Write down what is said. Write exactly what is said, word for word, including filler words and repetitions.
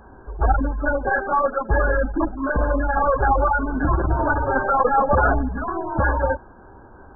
I'm the first I saw the boy and Superman. I want me to do what I saw. I want me to do what I saw.